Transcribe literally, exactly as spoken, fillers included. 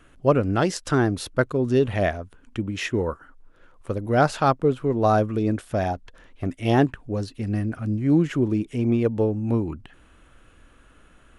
What a nice time Speckle did have, to be sure, for the grasshoppers were lively and fat, and Aunt was in an unusually amiable mood.